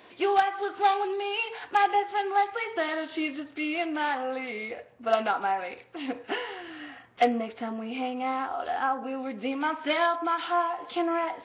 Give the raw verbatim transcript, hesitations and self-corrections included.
You asked what's wrong with me. My best friend Leslie said oh, she's just being Miley. But I'm not Miley. And next time we hang out, I will redeem myself. My heart can rest.